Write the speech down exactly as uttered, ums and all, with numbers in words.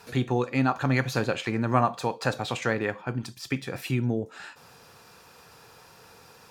people in upcoming episodes, actually, in the run-up to Test Pass Australia. Hoping to speak to a few more